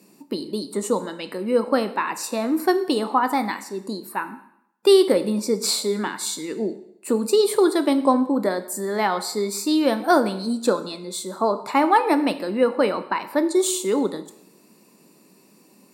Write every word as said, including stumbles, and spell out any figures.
比例，就是我们每个月会把钱分别花在哪些地方。第一个一定是吃嘛，食物。主计处这边公布的资料是西元二零一九年的时候，台湾人每个月会有 百分之十五 的